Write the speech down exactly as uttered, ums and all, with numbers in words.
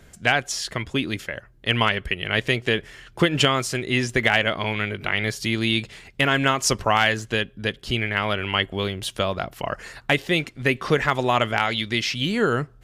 That's completely fair, in my opinion. I think that Quentin Johnston is the guy to own in a dynasty league, and I'm not surprised that that Keenan Allen and Mike Williams fell that far. I think they could have a lot of value this year